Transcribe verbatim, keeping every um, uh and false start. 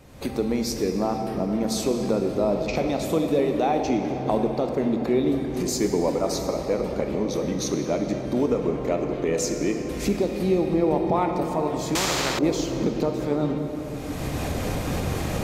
Que também externar a minha solidariedade. A minha solidariedade ao deputado Fernando Krelin. Receba o abraço fraterno, carinhoso, amigo solidário de toda a bancada do P S B. Fica aqui o meu aparta, fala do senhor, agradeço, deputado Fernando.